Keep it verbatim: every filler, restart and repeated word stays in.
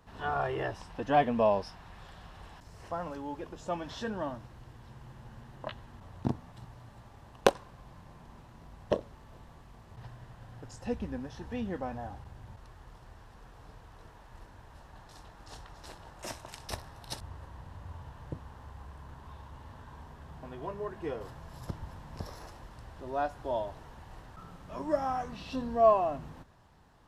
Ah, yes, the Dragon Balls. Finally, we'll get to summon Shenron. It's taking them. They should be here by now. Only one more to go. The last ball. Arise, Shenron!